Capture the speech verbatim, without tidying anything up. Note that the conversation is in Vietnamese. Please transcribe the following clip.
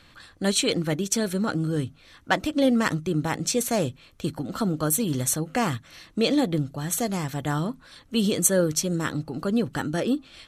Nói chuyện và đi chơi với mọi người, bạn thích lên mạng tìm bạn chia sẻ thì cũng không có gì là xấu cả, miễn là đừng quá sa đà vào đó, vì hiện giờ trên mạng cũng có nhiều cạm bẫy,